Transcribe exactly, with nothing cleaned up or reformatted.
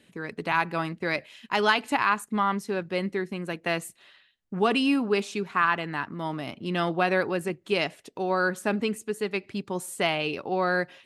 through it, the dad going through it. I like to ask moms who have been through things like this, what do you wish you had in that moment? You know, whether it was a gift or something specific people say, or